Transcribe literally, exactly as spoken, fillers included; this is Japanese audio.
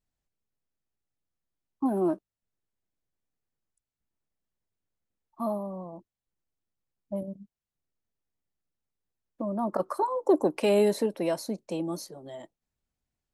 はいはい。はあ。えーそう、なんか韓国経由すると安いって言いますよね。